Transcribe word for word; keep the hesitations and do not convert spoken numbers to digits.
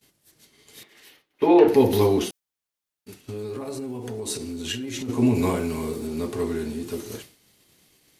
То по благоустройству, разные вопросы жилищно-коммунального направления и так далее.